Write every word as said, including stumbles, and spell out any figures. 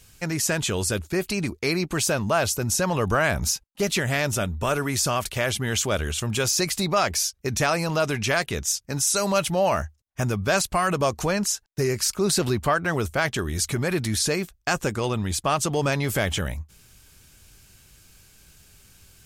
and essentials at fifty to eighty percent less than similar brands. Get your hands on buttery soft cashmere sweaters from just sixty bucks, Italian leather jackets, and so much more. And the best part about Quince, they exclusively partner with factories committed to safe, ethical, and responsible manufacturing.